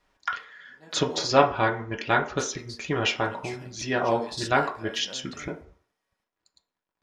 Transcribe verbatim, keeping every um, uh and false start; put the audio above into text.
Zum Zusammenhang mit langfristigen Klimaschwankungen siehe auch Milanković-Zyklen.